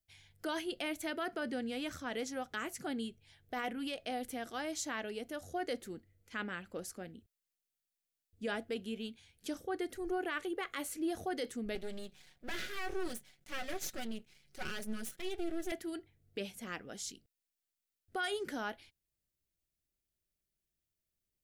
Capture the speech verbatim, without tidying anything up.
گاهی ارتباط با دنیای خارج رو قطع کنید، بر روی ارتقاء شرایط خودتون تمرکز کنید. یاد بگیرین که خودتون رو رقیب اصلی خودتون بدونید و هر روز تلاش کنید تا از نسخه دیروزتون بهتر باشید. با این کار